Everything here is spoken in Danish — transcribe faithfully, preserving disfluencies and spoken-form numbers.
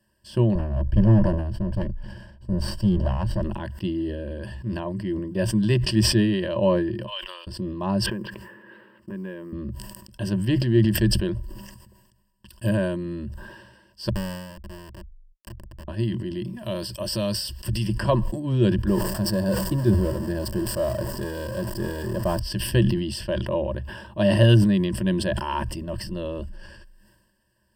personerne og piloterne og sådan ting. Sådan en Stieg Larsson-agtig øh, navngivning. Det er sådan lidt kliché og, og noget sådan meget svensk. Men øhm, altså virkelig, virkelig fedt spil. Øhm, så og helt vildt. Og, og så også, fordi det kom ud af det blå. Altså jeg havde intet hørt om det her spil før, at, øh, at øh, jeg bare tilfældigvis faldt over det. Og jeg havde sådan en, en fornemmelse af, ah, det er nok sådan noget